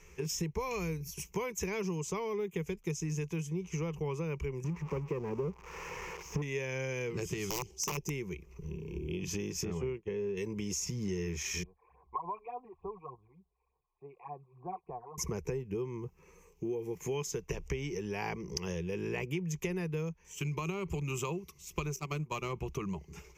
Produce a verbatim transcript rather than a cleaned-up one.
c'est pas, c'est pas un tirage au sort là, qui a fait que c'est les États-Unis qui jouent à trois heures après-midi puis pas le Canada. C'est euh, la T V. C'est la T V. Et c'est c'est ah sûr ouais. que N B C... Euh, je... On va regarder ça aujourd'hui. C'est à dix heures quarante ce matin, Doom, où on va pouvoir se taper la, euh, la, la game du Canada. C'est une bonne heure pour nous autres. C'est pas nécessairement une bonne heure pour tout le monde.